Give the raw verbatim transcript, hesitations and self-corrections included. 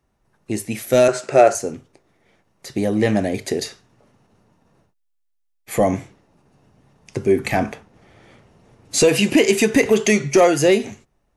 is the first person to be eliminated from the boot camp. So if you pick, if your pick was Duke Josie,